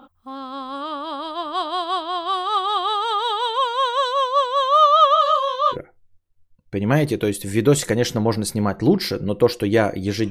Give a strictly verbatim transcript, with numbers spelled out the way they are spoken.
Понимаете? То есть видосик, конечно, можно снимать лучше, но то, что я ежедневно